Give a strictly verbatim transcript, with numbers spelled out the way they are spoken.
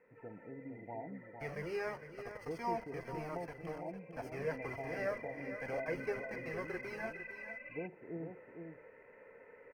Bienvenido, bienvenido al sector, las ideas por ideas, pero hay gente que no trepida.